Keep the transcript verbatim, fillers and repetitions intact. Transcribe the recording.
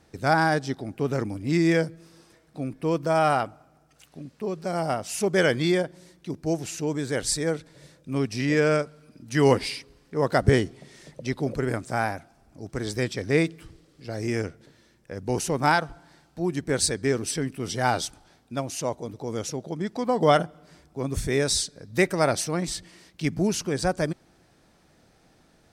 com toda harmonia, com toda, com toda a soberania que o povo soube exercer no dia de hoje. Eu acabei de cumprimentar o presidente eleito, Jair eh, Bolsonaro, pude perceber o seu entusiasmo, não só quando conversou comigo, quando agora, quando fez declarações que buscam exatamente